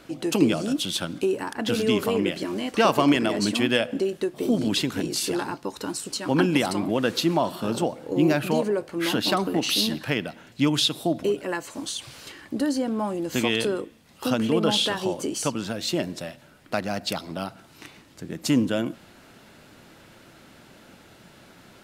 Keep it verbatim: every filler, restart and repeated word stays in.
重要的支撑，这是第一方面。第二方面呢，我们觉得互补性很强，我们两国的经贸合作应该说是相互匹配的，优势互补的。这个很多的时候，特别是在现在大家讲的这个竞争。